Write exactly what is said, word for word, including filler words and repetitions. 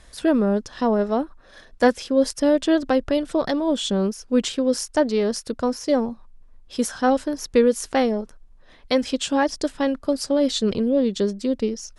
rumored, however, that he was tortured by painful emotions which he was studious to conceal. His health and spirits failed, and he tried to find consolation in religious duties,